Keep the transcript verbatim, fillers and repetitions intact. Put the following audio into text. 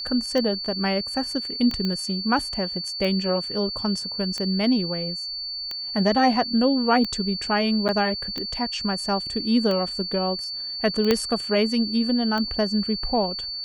considered that my excessive intimacy must have its danger of ill consequence in many ways, and that I had no right to be trying whether I could attach myself to either of the girls at the risk of raising even an unpleasant report